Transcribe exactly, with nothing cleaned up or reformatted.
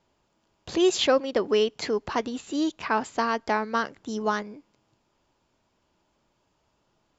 Please Show Me The Way to Pardesi Khalsa Dharmak Diwan